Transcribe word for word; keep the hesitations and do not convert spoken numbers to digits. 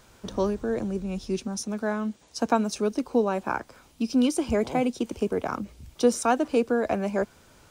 toilet paper and leaving a huge mess on the ground. So I found this really cool life hack. You can use a hair tie to keep the paper down. Just slide the paper and the hair